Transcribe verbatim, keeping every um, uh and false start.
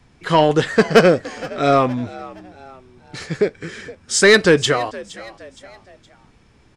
called um, Santa Jaw.